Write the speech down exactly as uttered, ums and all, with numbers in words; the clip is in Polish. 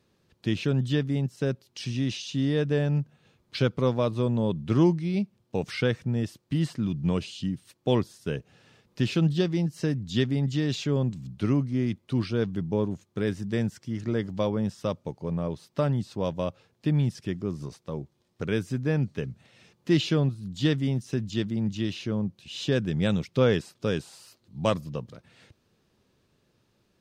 W tysiąc dziewięćset trzydziestym pierwszym przeprowadzono drugi powszechny spis ludności w Polsce. W tysiąc dziewięćset dziewięćdziesiątym w drugiej turze wyborów prezydenckich Lech Wałęsa pokonał Stanisława Tymińskiego, został prezydentem. tysiąc dziewięćset dziewięćdziesiąty siódmy. Janusz, to jest, to jest bardzo dobre.